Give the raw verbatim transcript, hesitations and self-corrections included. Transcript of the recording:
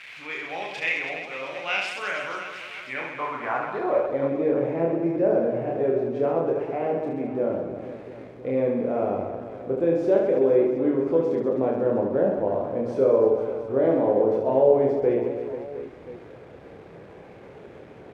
It won't take, it won't, it won't last forever, you know, but we got to do it. And you know, it had to be done. It, had, it was a job that had to be done. And, uh, but then secondly, we were close to my grandma and grandpa, and so grandma was always baking.